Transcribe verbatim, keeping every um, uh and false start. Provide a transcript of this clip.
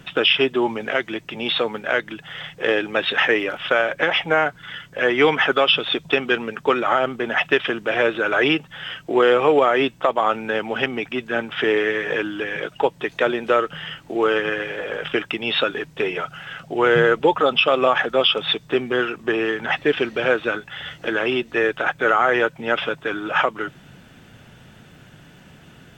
استشهدوا من أجل الكنيسة ومن أجل المسيحية. فإحنا يوم أحد عشر سبتمبر من كل عام بنحتفل بهذا العيد، وهو عيد طبعا مهم جدا في الكوبتيك كالندر وفي الكنيسة القبطية. وبكرة إن شاء الله أحد عشر سبتمبر بنحتفل بهذا العيد تحت رعاية نيافة الحبر